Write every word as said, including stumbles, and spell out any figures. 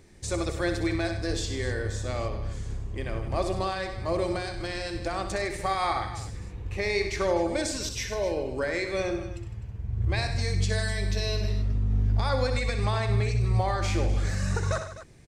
Some of the friends we met this year, so, you know, Muzzle Mike, Moto Matt Man, Dante Fox, Cave Troll, Missus Troll, Raven, Matthew Charrington. I wouldn't even mind meeting Marshall.